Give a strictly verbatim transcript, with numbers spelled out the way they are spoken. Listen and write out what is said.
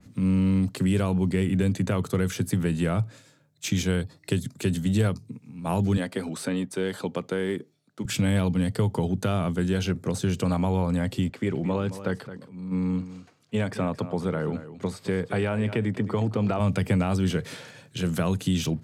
mm, queer alebo gay identita, o ktorej všetci vedia. Čiže keď, keď vidia malbu nejaké husenice, chlpatej, tučnej alebo nejakého kohuta a vedia, že proste, že to namaloval nejaký queer umelec, tak mm, inak sa na to pozerajú. Proste, a ja niekedy tým kohutom dávam také názvy, že, že veľký žlb,